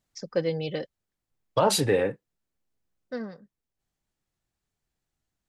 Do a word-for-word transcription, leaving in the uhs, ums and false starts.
そこで見る。マジで？うん。